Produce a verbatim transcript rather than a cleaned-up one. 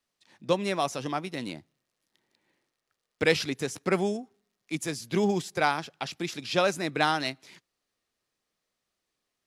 Domnieval sa, že má videnie. Prešli cez prvú i cez druhú stráž, až prišli k železnej bráne,